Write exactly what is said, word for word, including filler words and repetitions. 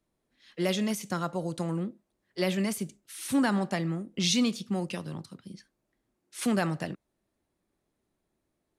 La jeunesse est un rapport au temps long. La jeunesse est fondamentalement, génétiquement au cœur de l'entreprise. Fondamentalement.